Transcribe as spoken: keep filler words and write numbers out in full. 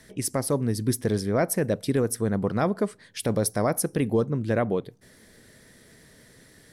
и способность быстро развиваться и адаптировать свой набор навыков, чтобы оставаться пригодным для работы.